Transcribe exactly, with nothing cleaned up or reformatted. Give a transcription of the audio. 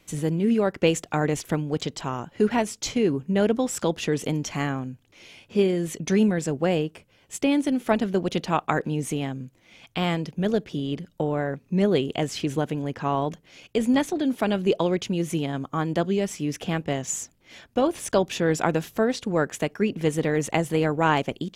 This is a New York-based artist from Wichita who has two notable sculptures in town. His Dreamers Awake stands in front of the Wichita Art Museum, and Millipede, or Millie as she's lovingly called, is nestled in front of the Ulrich Museum on W S U's campus. Both sculptures are the first works that greet visitors as they arrive at each